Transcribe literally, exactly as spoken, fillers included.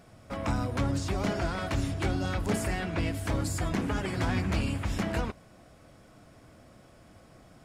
I want your love, your love was handmade for somebody like me. Come